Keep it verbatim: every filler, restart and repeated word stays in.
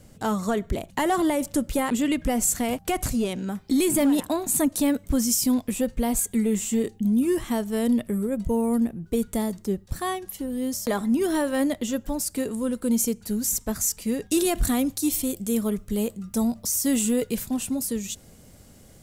roleplay. Alors Livetopia, je le placerai quatrième. Les amis, voilà. En cinquième position, je place le jeu New Haven Reborn Beta de Prime Furious. Alors New Haven, je pense que vous le connaissez tous parce que il y a Prime qui fait des roleplays dans ce jeu et franchement ce jeu